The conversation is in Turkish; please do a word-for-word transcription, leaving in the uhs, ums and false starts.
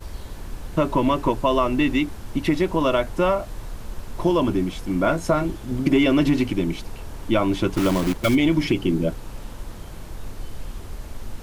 Taco mako falan dedik. İçecek olarak da kola mı demiştim ben. Sen bir de yanına caciki demiştik. Yanlış hatırlamadıysam. Menü bu şekilde.